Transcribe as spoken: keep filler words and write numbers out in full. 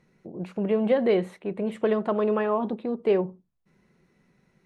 Descobri um dia desses que tem que escolher um tamanho maior do que o teu.